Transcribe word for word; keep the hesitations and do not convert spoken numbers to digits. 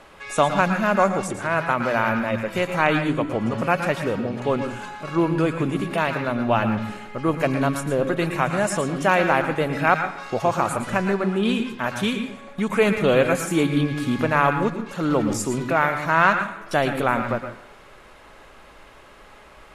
สองพันห้าร้อยหกสิบห้า ตามเวลาในประเทศไทยอยู่กับผมนพรัตน์ชัยเฉลิมมงคลรวมโดยคุณทิติการกำลังวันร่วมกันนำเสนอประเด็นข่าวที่น่าสนใจหลายประเด็นครับหัวข้อข่าวสำคัญในวันนี้อาทิยูเครนเผยรัสเซียยิงขีปนาวุธถล่มศูนย์กลางค้าใจกลางประ